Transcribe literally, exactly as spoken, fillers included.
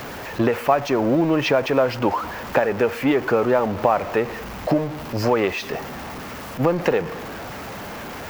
Le face unul și același Duh, care dă fiecăruia în parte cum voiește. Vă întreb,